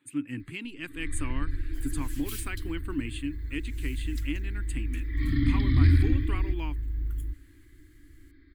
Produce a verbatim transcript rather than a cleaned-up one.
and Penny F X R to talk motorcycle information, education, and entertainment. Powered by Full Throttle Law.